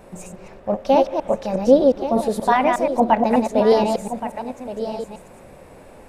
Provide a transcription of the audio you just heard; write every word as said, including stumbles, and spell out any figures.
¿Por qué? Porque allí con sus pares comparten experiencias.